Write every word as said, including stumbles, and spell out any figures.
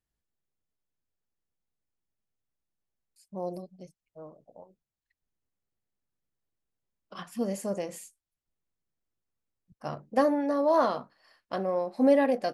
そうなんですよ。あ、そうです、そうです。か、旦那は、あの、褒められた